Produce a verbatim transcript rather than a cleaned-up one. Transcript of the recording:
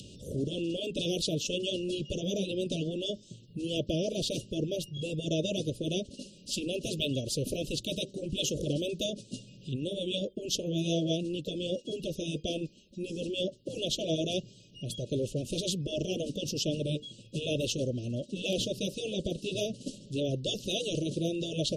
Juró no entregarse al sueño ni probar alimento alguno, ni apagar la sed por más devoradora que fuera, sin antes vengarse. Francisquete cumplió su juramento y no bebió un sorbo de agua, ni comió un trozo de pan, ni durmió una sola hora, hasta que los franceses borraron con su sangre la de su hermano. La asociación La Partida lleva doce años recreando las